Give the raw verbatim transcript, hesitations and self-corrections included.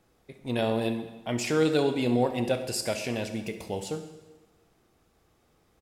You know, and I'm sure there will be a more in-depth discussion as we get closer.